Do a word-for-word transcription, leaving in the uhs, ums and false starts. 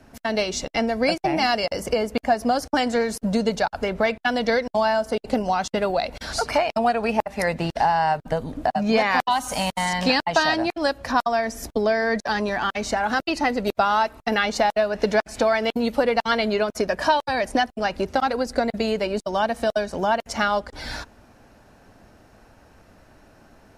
foundation. And the reason okay. that is, is because most cleansers do the job. They break down the dirt and oil so you can wash it away. Okay, and what do we have here? The, uh, the uh, yes. lip gloss and Skimp eyeshadow. on your lip color, splurge on your eyeshadow. How many times have you bought an eyeshadow at the drugstore and then you put it on and you don't see the color? It's nothing like you thought it was going to be. They use a lot of fillers, a lot of talc.